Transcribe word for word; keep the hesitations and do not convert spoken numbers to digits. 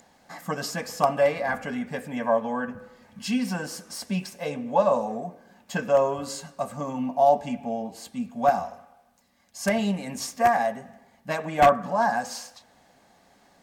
for the sixth Sunday after the Epiphany of our Lord, Jesus speaks a woe to those of whom all people speak well, saying instead that we are blessed